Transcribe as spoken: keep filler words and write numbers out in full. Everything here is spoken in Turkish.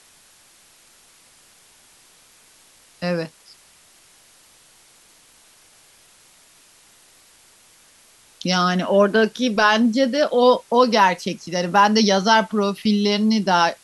Evet. Yani oradaki bence de o o gerçekçileri. Ben de yazar profillerini da